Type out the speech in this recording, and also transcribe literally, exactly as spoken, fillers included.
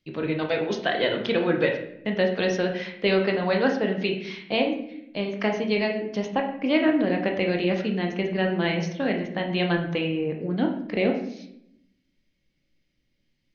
y porque no me gusta, ya no quiero volver. Entonces por eso te digo que no vuelvas, pero en fin, él, él casi llega, ya está llegando a la categoría final que es Gran Maestro, él está en Diamante uno, creo.